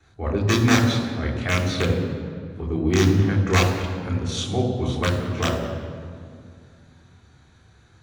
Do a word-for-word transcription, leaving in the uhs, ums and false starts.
What it did next, I can't say, for the wind had dropped and the smoke was like a cloud.